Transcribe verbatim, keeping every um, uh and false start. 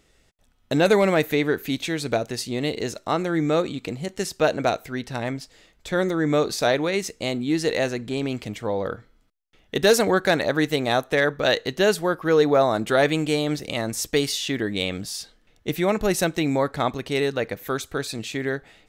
Another one of my favorite features about this unit is on the remote you can hit this button about three times, turn the remote sideways, and use it as a gaming controller. It doesn't work on everything out there, but it does work really well on driving games and space shooter games. If you want to play something more complicated like a first-person shooter,